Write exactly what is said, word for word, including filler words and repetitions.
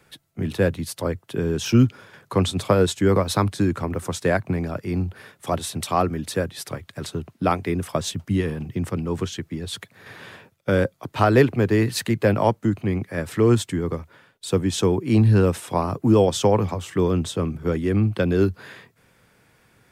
militærdistrikt øh, Syd koncentrerede styrker, og samtidig kom der forstærkninger ind fra det centrale militærdistrikt, altså langt inde fra Sibirien, inden for Novosibirsk. Øh, og parallelt med det skete der en opbygning af flådestyrker, så vi så enheder fra ud over Sortehavsflåden, som hører hjemme dernede.